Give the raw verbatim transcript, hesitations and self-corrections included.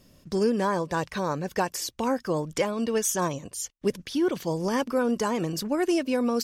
Blue Nile dot com have got sparkle down to a science with beautiful lab-grown diamonds worthy of your most